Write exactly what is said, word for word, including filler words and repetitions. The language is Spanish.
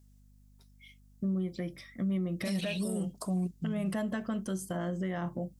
Muy rica. A mí me Qué encanta con, a rico. mí me encanta con tostadas de ajo.